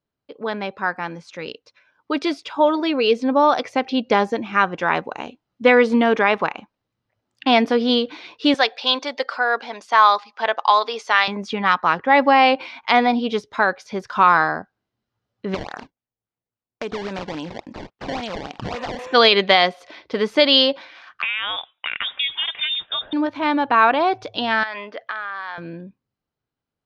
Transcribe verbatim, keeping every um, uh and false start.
when they park on the street, which is totally reasonable, except he doesn't have a driveway. There is no driveway. And so he he's like painted the curb himself. He put up all these signs, do not block driveway, and then he just parks his car there. It doesn't make any sense. So anyway, I've escalated this to the city with him about it, and um